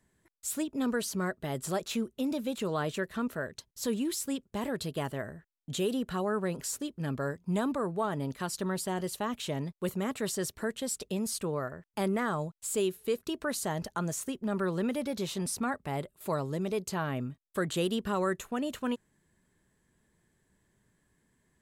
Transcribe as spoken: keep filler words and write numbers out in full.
Sleep Number Smart Beds let you individualize your comfort so you sleep better together. J D Power ranks Sleep Number number one in customer satisfaction with mattresses purchased in-store. And now, save fifty percent on the Sleep Number Limited Edition Smart Bed for a limited time. For J D Power twenty twenty...